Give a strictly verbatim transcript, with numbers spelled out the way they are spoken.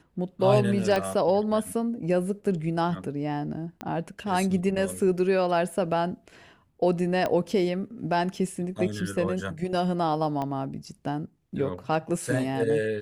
Mutlu Aynen öyle olmayacaksa abi. olmasın, yazıktır, günahtır yani. Artık hangi Kesinlikle dine abi. sığdırıyorlarsa ben o dine okeyim. Ben kesinlikle Aynen öyle kimsenin hocam. günahını alamam abi cidden. Yok, Yok. haklısın Sen yani. e,